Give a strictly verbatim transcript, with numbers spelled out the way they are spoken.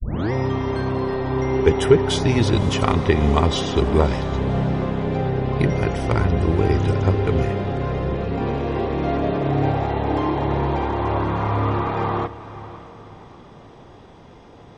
Betwixt these enchanting masks of light, you might find the way to alchemy.